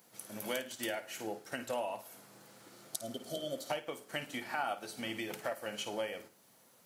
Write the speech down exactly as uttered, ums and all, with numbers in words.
and wedge the actual print off. And depending on the type of print you have, this may be the preferential way of